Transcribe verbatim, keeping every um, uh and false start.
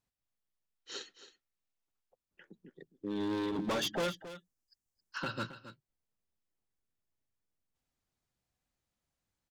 Ee, başka?